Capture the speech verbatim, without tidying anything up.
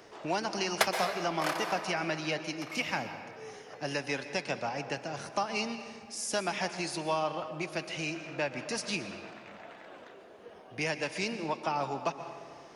ونقل الخطر إلى منطقة عمليات الاتحاد الذي ارتكب عدة أخطاء سمحت للزوار بفتح باب التسجيل بهدف وقعه به